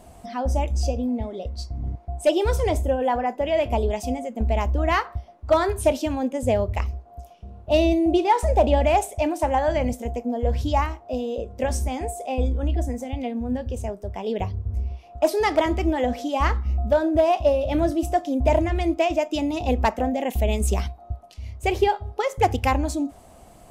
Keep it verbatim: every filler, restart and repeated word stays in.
Hauser Sharing Knowledge. Seguimos en nuestro laboratorio de calibraciones de temperatura con Sergio Montes de Oca. En videos anteriores hemos hablado de nuestra tecnología eh, TrustSense, el único sensor en el mundo que se autocalibra. Es una gran tecnología donde eh, hemos visto que internamente ya tiene el patrón de referencia. Sergio, ¿puedes platicarnos un